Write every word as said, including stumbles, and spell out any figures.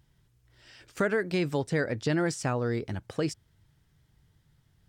Frederick gave Voltaire a generous salary and a place